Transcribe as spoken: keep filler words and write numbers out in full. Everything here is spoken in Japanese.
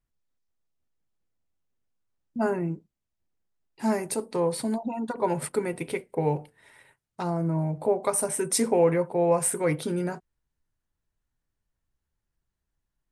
はい。はい。ちょっとその辺とかも含めて結構、あの、コーカサス地方旅行はすごい気になって、